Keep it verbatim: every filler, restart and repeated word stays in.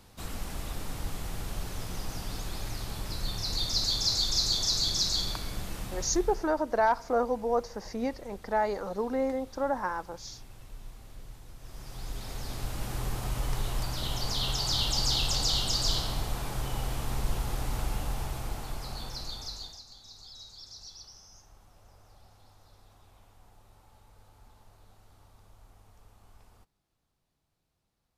Een superflugge draagvleugelboot ferfiert en krije een roeleding troch de havens.